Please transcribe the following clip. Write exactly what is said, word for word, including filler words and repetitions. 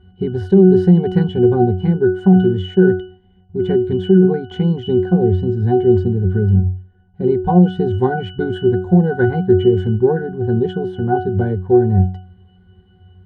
He bestowed the same attention upon the cambric front of his shirt, which had considerably changed in color since his entrance into the prison, and he polished his varnished boots with a corner of a handkerchief embroidered with initials surmounted by a coronet.